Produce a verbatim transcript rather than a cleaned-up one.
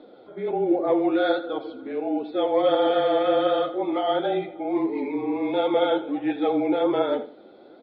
تصبروا أو لا تصبروا سواء عليكم إنما تجزون ما